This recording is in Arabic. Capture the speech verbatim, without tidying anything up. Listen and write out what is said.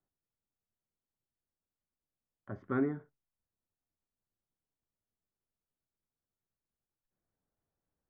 اسبانيا.